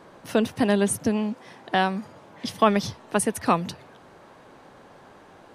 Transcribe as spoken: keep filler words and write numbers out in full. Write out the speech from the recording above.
fünf Panelistinnen. Ähm, ich freue mich, was jetzt kommt.